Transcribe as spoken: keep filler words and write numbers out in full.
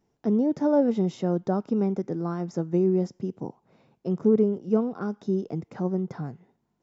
A new television show documented the lives of various people, including Yong Ah Kee and Kelvin Tan.